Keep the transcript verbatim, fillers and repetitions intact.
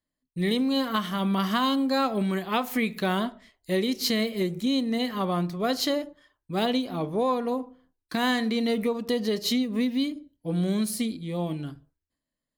ni rimwe aha mahanga omuri Africa erikye eriine abantu bakye bari abooro kandi n'eby'obutegyeki bibi omu nsi yoona.